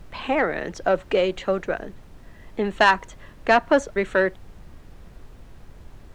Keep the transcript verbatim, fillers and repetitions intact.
parents of gay children. In fact, G A P U S referred